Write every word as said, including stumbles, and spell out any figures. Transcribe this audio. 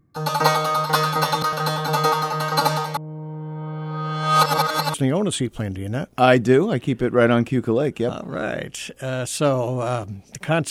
You own a seaplane, do you not? I do. I keep it right on Keuka Lake, yep. All right. Uh, so um, the concept